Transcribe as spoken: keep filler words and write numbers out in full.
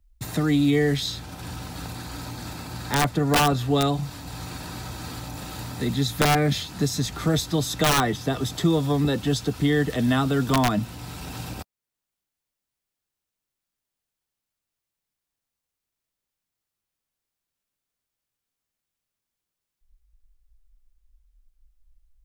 three years after Roswell. They just vanished. This is Crystal Skies. That was two of them that just appeared, and now they're gone.